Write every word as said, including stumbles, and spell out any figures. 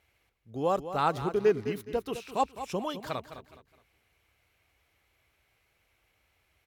গোয়ার তাজ হোটেলের লিফটটা তো সবসময়ই খারাপ থাকে।